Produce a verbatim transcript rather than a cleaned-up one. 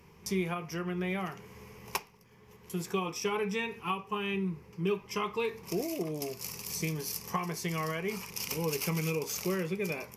See how German they are. This one's called Schottigen Alpine Milk Chocolate. Ooh, seems promising already. Oh, they come in little squares. Look at that.